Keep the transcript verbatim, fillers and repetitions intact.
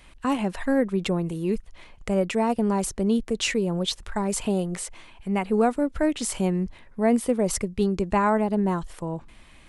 "I have heard," rejoined the youth, "that a dragon lies beneath the tree on which the prize hangs, and that whoever approaches him runs the risk of being devoured at a mouthful."